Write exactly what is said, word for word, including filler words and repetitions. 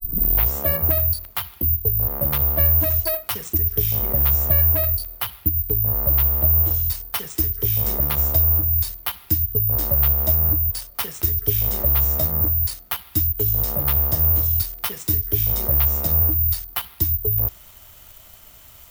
Just a kiss. Just a kiss. Just a kiss. Just a kiss.